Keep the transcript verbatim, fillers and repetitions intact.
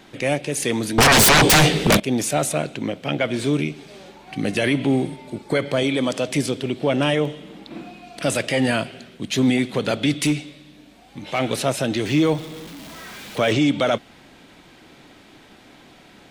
peke yake, sehemu zingine zote, lakini sasa tumepanga vizuri, tumejaribu kukwepa ile matatizo tulikuwa nayo. Sasa Kenya uchumi iko dhabiti, mpango sasa ndio hiyo. Kwa hii barabara